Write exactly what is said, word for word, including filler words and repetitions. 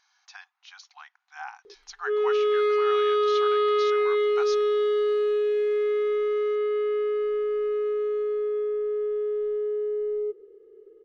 Ted, just like that. It's a great question. You're clearly a discerning consumer of the best...